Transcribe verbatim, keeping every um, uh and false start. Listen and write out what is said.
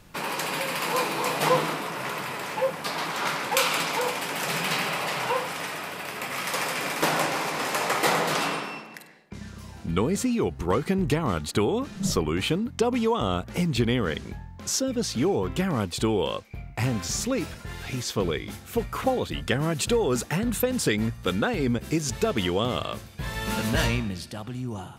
Noisy or broken garage door? Solution W R Engineering. Service your garage door and sleep peacefully. For quality garage doors and fencing, the name is W R. The name is W R.